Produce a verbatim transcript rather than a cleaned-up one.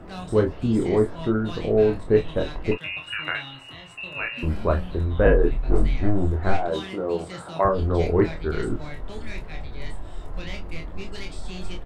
with the oyster's old bitch at reflection bed, so June has no are no oysters.